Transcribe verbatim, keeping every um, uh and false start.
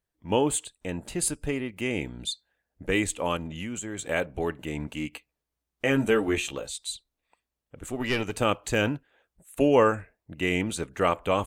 Most anticipated games based on users at BoardGameGeek and their wish lists. Before we get into the top ten, four games have dropped off